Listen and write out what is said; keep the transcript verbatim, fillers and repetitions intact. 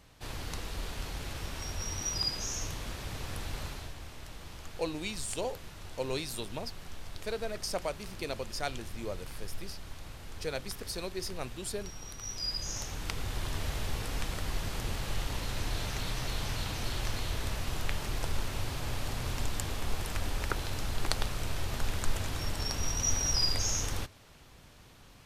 Ο Λουίζο, ο Λοΐζος μας, φαίνεται να εξαπατήθηκε από τις άλλες δύο αδερφές της και να πίστεψε ότι συναντούσαν